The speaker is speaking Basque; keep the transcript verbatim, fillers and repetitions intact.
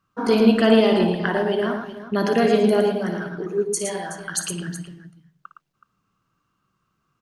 Teknikariaren arabera, natura jendearengana hurbiltzea da azken batean.